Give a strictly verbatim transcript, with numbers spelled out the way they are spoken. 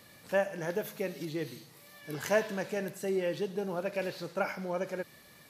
فالهدف كان إيجابي. الخاتمة كانت سيئة جدا، وهذاك علاش نترحم وهذاك علاش